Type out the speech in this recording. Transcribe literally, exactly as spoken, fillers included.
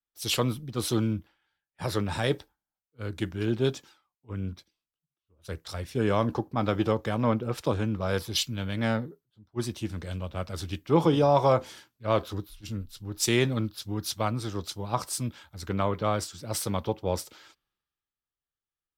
es ist schon wieder so ein, ja, so ein Hype äh, gebildet. Und seit drei, vier Jahren guckt man da wieder gerne und öfter hin, weil es sich eine Menge zum Positiven geändert hat. Also die Dürrejahre, ja, so zwischen zweitausendzehn und zweitausendzwanzig oder zweitausendachtzehn, also genau da, als du das erste Mal dort warst,